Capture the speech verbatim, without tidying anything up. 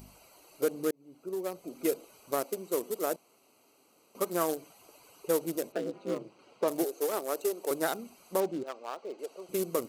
gần mười nghìn ki lô gam phụ kiện và tinh dầu thuốc lá khác nhau. Theo ghi nhận tại hiện trường, toàn bộ số hàng hóa trên có nhãn, bao bì hàng hóa thể hiện thông tin bằng